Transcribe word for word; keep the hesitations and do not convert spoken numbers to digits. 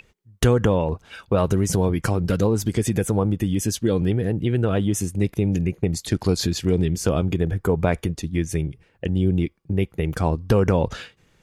Dodol. Well, the reason why we call him Dodol is because he doesn't want me to use his real name, and even though I use his nickname, the nickname is too close to his real name, so I'm gonna go back into using a new ni- nickname called Dodol.